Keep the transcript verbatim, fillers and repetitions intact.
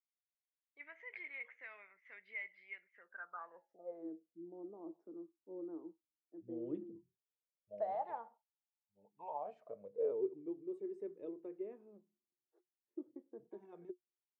E você diria que seu, seu dia a dia do seu trabalho é monótono ou não? É bem... Muito. Sério? Lógico, é muito. É, o meu, meu serviço é, é lutar guerra. É a mesma